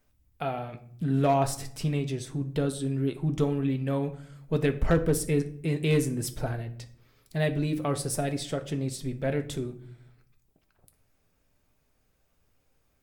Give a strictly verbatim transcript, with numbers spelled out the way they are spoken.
uh, lost teenagers who doesn't re- who don't really know what their purpose is is in this planet. And I believe our society structure needs to be better to